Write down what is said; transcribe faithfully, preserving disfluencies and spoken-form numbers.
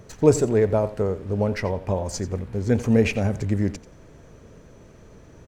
explicitly about the, the One Charlotte policy, but there's information I have to give you.